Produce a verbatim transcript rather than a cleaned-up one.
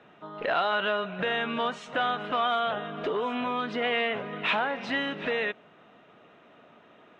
या रब्बे मुस्तफा तू मुझे हज पे